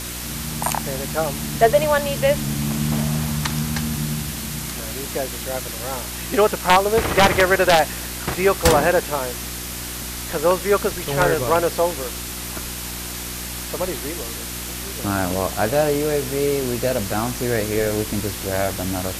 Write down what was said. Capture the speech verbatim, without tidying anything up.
Here they come. Does anyone need this? No, these guys are driving around. You know what the problem is? You got to get rid of that vehicle ahead of time. Because those vehicles be Don't trying to run it. us over. Somebody's reloading. Alright, well, I got a U A V. We got a bounty right here. We can just grab and not us